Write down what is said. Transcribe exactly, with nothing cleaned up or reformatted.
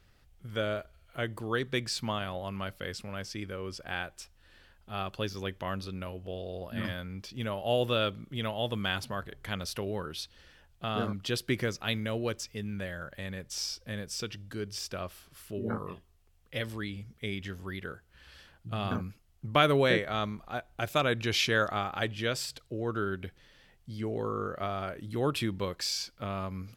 the a great big smile on my face when I see those at uh, places like Barnes and Noble yeah. and you know all the you know all the mass market kind of stores, um, yeah. just because I know what's in there, and it's and it's such good stuff for yeah. every age of reader. Um, yeah. By the way, um, I, I thought I'd just share. Uh, I just ordered your uh, your two books. Um,